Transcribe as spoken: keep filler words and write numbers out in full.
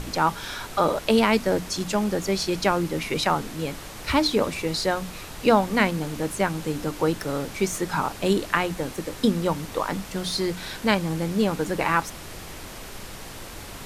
比较呃 A I 的集中的这些教育的学校里面，开始有学生用耐能的这样的一个规格去思考 A I 的这个应用端，就是耐能的 N E O 的这个 Apps